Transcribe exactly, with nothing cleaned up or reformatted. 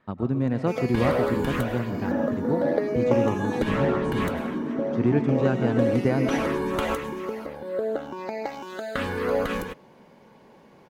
아, 모든 면에서 주리와 비주리가 존재합니다. 그리고 비주리가 없는 주리는 없습니다. 주리를 존재하게 하는 위대한